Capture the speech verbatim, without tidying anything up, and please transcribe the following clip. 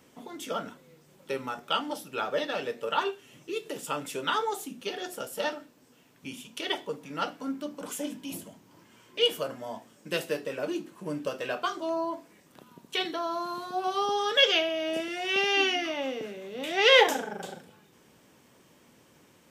Funciona. Te marcamos la veda electoral y te sancionamos si quieres hacer y si quieres continuar con tu proselitismo. Informó desde Tel Aviv junto a Telapango, Yendo Neguer.